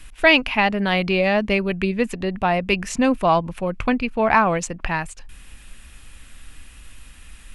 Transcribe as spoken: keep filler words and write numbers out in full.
Frank had an idea they would be visited by a big snowfall before twenty-four hours had passed.